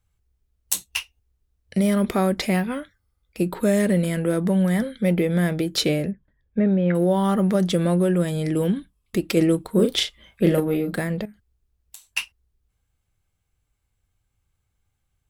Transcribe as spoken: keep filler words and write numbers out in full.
Nian pau teka, kikwere nian dwa bongwen me dwe ma abichiel. Me miyo wor bo jomogo lwenyi lum, pikelo kuch, ilowo Uganda.